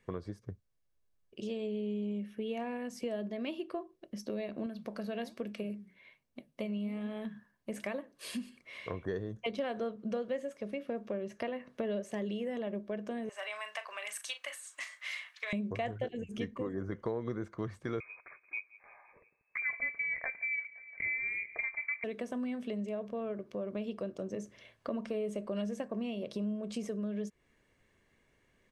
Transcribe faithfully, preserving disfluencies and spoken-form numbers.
conociste? Eh, fui a Ciudad de México, estuve unas pocas horas porque tenía escala. Ok, De hecho, las do- dos veces que fui fue por escala, pero salí del aeropuerto necesariamente a comer esquites, que me encantan los qué esquites. curioso. ¿Cómo descubriste los... Rica está muy influenciado por, por México, entonces como que se conoce esa comida y aquí muchísimos